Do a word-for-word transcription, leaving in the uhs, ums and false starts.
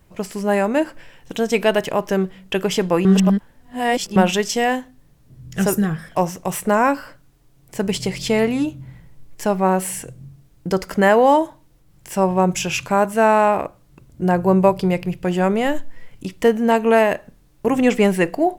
po prostu znajomych, zaczynacie gadać o tym, czego się boicie, mm-hmm. marzycie, o, co, snach. O, o snach, co byście chcieli, co was dotknęło, co wam przeszkadza na głębokim jakimś poziomie i wtedy nagle, również w języku,